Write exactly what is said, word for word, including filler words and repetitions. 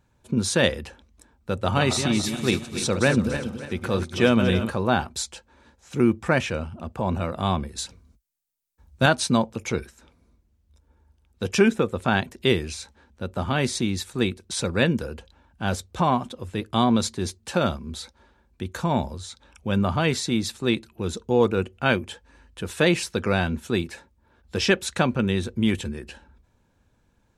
said that the High Seas Fleet surrendered because Germany collapsed through pressure upon her armies. That's not the truth. The truth of the fact is that the High Seas Fleet surrendered as part of the armistice terms because when the High Seas Fleet was ordered out to face the Grand Fleet, the ship's companies mutinied.